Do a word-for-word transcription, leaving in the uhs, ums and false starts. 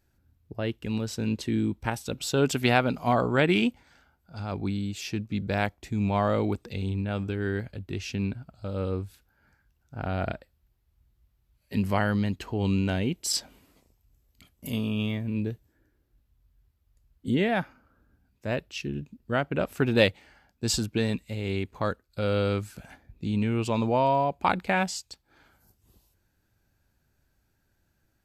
like and listen to past episodes if you haven't already. Uh, we should be back tomorrow with another edition of uh, Environmental Nights. And yeah, that should wrap it up for today. This has been a part of the Noodles on the Wall podcast.